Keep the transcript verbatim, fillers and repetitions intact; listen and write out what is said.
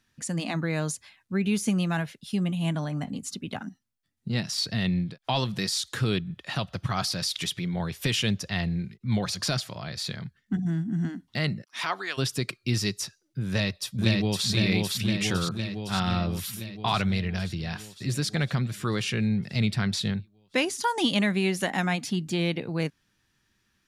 and the embryos, reducing the amount of human handling that needs to be done. Yes, and all of this could help the process just be more efficient and more successful, I assume. Mm-hmm, mm-hmm. And how realistic is it that we that will see will, a future will, of will, automated I V F? Is this going to come to fruition anytime soon? Based on the interviews that M I T did with